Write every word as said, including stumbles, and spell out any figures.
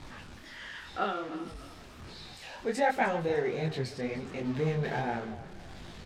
Um, Which I found very interesting. And then um,